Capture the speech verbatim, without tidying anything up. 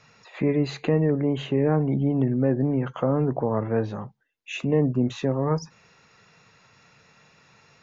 Deffir-is kan ulin kra n yinelmaden yeqqaren deg uɣerbaz-a, cnan-d imsiɣret